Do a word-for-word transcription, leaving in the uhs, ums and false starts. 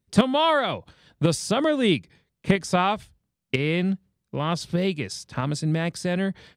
Tomorrow, the Summer League kicks off in Las Vegas, Thomas and Mack Center.